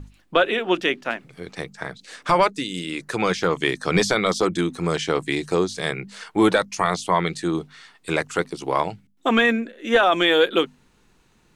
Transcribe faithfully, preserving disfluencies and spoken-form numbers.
But it will take time. It will take time. How about the commercial vehicle? Nissan also do commercial vehicles, and will that transform into electric as well? I mean, yeah, I mean, look,